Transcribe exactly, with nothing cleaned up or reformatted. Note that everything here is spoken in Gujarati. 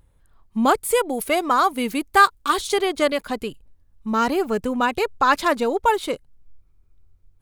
મત્સ્ય બુફેમાં વિવિધતા આશ્ચર્યજનક હતી! મારે વધુ માટે પાછા જવું પડશે.